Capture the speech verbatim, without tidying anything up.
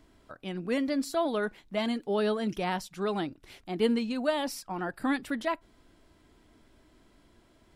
in wind and solar than in oil and gas drilling. And in the U S, on our current trajectory,